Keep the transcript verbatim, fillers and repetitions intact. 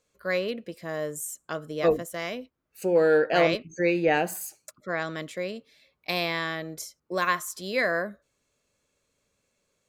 grade because of the oh, F S A. For right? elementary, yes. For elementary. And last year,